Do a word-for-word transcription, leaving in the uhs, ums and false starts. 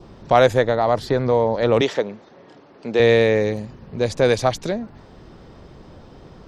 parece que acabar siendo el origen de, de este desastre.